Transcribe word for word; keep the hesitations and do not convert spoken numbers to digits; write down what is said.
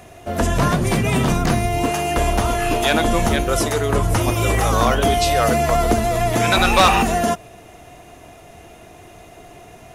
எனக்கும் என் ரசிகர்களுக்கும் மற்றவர்களை வாழ வச்சு அடக்கு பார்க்கணும். என்ன நண்பா?